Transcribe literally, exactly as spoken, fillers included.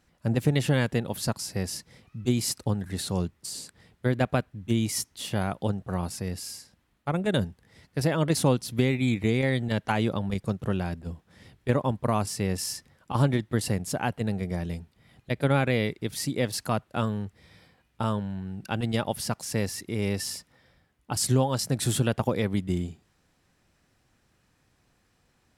Ang definition natin of success based on results. Pero dapat based siya on process. Parang ganun. Kasi ang results, very rare na tayo ang may kontrolado. Pero ang process, one hundred percent sa atin ang gagaling. Like kunwari, if si F. Scott ang um, ano niya of success is as long as nagsusulat ako everyday,